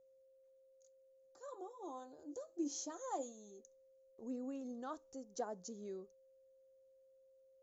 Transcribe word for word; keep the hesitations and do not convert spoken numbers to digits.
Come on, don't be shy. We will not judge you.